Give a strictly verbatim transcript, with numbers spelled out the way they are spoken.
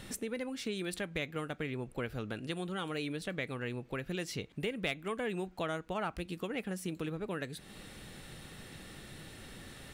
নেবেন এবং সেই ইমেজটার ব্যাকগ্রাউন্ড আপনি রিমুভ করে ফেলবেন। যেমন ধরুন আমরা ইমেজটার ব্যাকগ্রাউন্ডটা রিমুভ করে ফেলেছি। দেন ব্যাকগ্রাউন্ডটা রিমুভ করার পর আপনি কি করবেন, এখানে সিম্পলিভাবে কোনটা কিছু